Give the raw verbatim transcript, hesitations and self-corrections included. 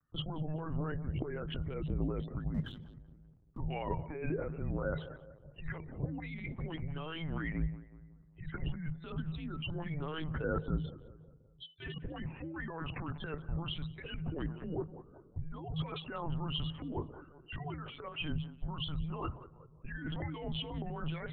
This was the worst ranking play action pass in the last three weeks. Guevara, dead effing last. He got forty-eight point nine rating. He completed seventeen of twenty-nine passes. six point four yards per attempt versus ten point four. No touchdowns versus four. Two interceptions versus none. You can tweet on some Lamar Jackson.